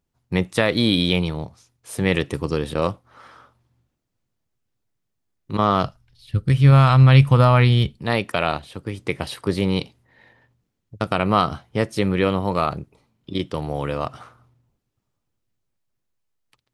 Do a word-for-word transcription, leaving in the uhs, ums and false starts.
めっちゃいい家にも住めるってことでしょ？まあ、食費はあんまりこだわりないから、食費ってか食事に。だからまあ、家賃無料の方がいいと思う、俺は。